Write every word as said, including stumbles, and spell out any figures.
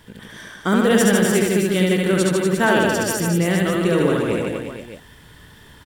Άνδρας ανασύρθηκε νεκρός από τη θάλασσα στην Νέα Νότια Ουαλία.